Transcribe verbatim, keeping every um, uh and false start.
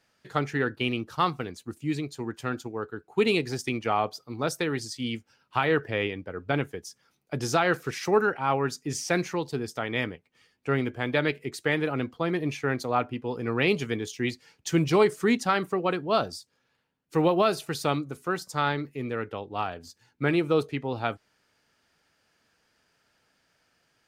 the country are gaining confidence, refusing to return to work or quitting existing jobs unless they receive higher pay and better benefits. A desire for shorter hours is central to this dynamic. During the pandemic, expanded unemployment insurance allowed people in a range of industries to enjoy free time for what it was. For what was, for some, the first time in their adult lives. Many of those people have